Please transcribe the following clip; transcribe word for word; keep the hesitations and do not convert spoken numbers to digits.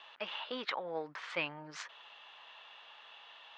I hate old things.